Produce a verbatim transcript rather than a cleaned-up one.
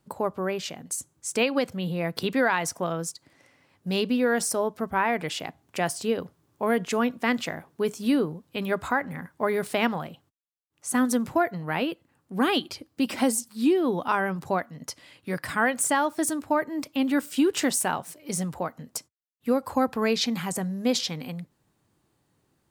corporations. Stay with me here. Keep your eyes closed. Maybe you're a sole proprietorship, just you, or a joint venture with you and your partner or your family. Sounds important, right? Right, because you are important. Your current self is important and your future self is important. Your corporation has a mission and